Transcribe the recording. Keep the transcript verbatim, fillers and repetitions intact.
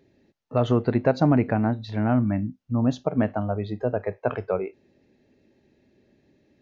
Les autoritats americanes generalment només permeten la visita d'aquest territori.